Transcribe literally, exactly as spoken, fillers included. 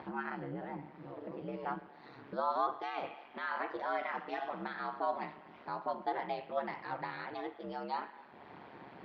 hoa nữa đấy, các chị lên lắm. Rồi ok, nào các chị ơi, nào tiếp một mã áo phông này, áo phông rất là đẹp luôn này, áo đá nha các chị yêu nhá.